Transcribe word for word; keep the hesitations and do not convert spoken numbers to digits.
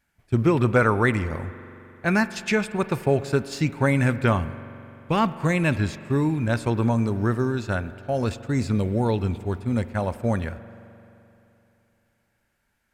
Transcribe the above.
to build a better radio, and that's just what the folks at C. Crane have done. Bob Crane and his crew, nestled among the rivers and tallest trees in the world in Fortuna, California,